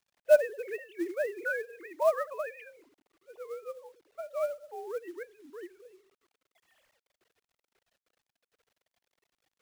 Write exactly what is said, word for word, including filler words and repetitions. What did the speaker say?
That is the case to be made known to me by revelation, as I have already written briefly.